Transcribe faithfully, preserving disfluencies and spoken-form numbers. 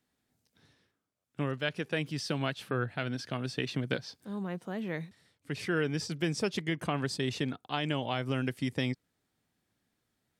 Well, Rebecca, thank you so much for having this conversation with us. Oh, my pleasure. For sure. And this has been such a good conversation. I know I've learned a few things.